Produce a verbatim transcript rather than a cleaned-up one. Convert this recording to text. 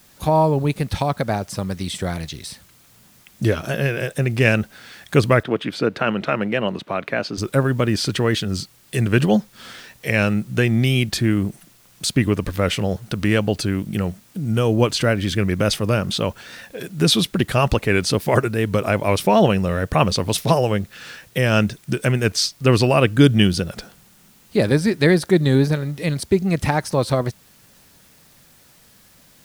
call and we can talk about some of these strategies. Yeah. And, and again, it goes back to what you've said time and time again on this podcast, is that everybody's situation is individual and they need to speak with a professional to be able to, you know, know what strategy is going to be best for them. So uh, this was pretty complicated so far today, but I, I was following, Larry. I promise I was following. And th- I mean, it's, there was a lot of good news in it. Yeah, there's, there is good news. And, and speaking of tax loss harvest,